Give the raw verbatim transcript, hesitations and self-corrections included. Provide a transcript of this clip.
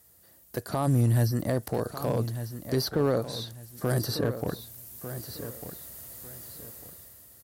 The commune has an airport called Biscarrosse, Parentis Airport.